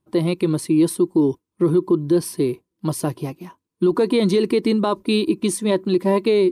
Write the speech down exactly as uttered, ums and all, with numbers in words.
ہیں کہ مسیح یسوع کو روح القدس سے مسح کیا گیا۔ لوکا کی انجیل کے تین باب کی اکیسویں آیت میں لکھا ہے کہ